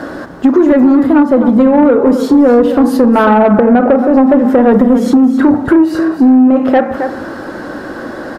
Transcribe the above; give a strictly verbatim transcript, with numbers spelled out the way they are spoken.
Du coup, je vais vous montrer dans cette vidéo aussi, euh, je pense, ma, ben, ma coiffeuse en fait, vous faire dressing, tour plus make-up.